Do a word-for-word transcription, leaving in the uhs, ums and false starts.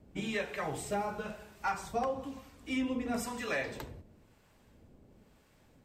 Via, calçada, asfalto e iluminação de L E D.